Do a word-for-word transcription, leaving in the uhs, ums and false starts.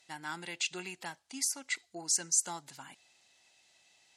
namreč do leta tisoč osemsto dvajset.